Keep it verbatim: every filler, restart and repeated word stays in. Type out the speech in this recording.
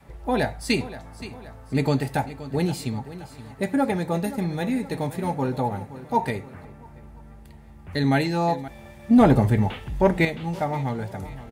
Hola, sí, Hola, sí. Me contestás. Contestá. Buenísimo. Buenísimo. Espero que me conteste mi marido y te confirmo por el tobogán. Ok. El marido no le confirmó, porque nunca más me habló esta mía.